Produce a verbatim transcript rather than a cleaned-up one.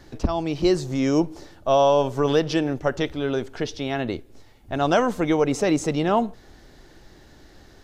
tell me his view of religion and particularly of Christianity. And I'll never forget what he said. He said, you know,